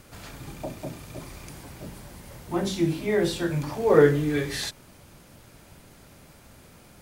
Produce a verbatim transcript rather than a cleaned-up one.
Once you hear a certain chord, you